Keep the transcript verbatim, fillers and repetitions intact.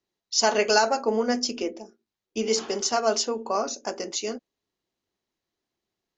S'arreglava com una xiqueta i dispensava al seu cos atencions i afecte.